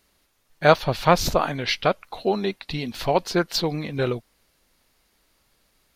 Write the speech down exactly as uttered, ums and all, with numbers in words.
Er verfasste eine Stadtchronik, die in Fortsetzungen in der